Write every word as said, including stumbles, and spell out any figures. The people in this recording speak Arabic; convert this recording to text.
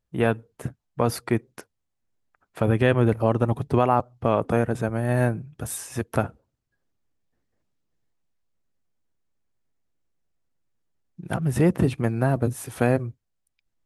يد، باسكت. فده جامد الحوار ده، انا كنت بلعب طايرة زمان بس سبتها. لا ما زهقتش منها بس فاهم.